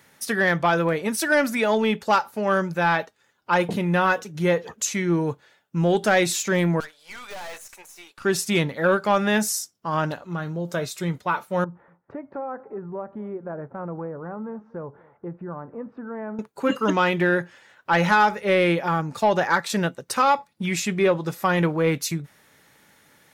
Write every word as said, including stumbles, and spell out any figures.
Instagram, by the way. Instagram's the only platform that I cannot get to multi-stream where you guys can see Christy and Eric on this on my multi-stream platform. TikTok is lucky that I found a way around this. So if you're on Instagram, quick reminder, I have a um, call to action at the top. You should be able to find a way to